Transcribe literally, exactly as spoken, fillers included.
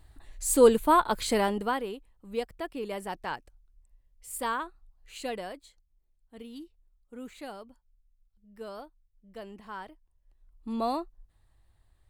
sol-fa अक्षरांद्वारे व्यक्त केल्या जातात सा षडज, री ऋषभ, ग गंधार, म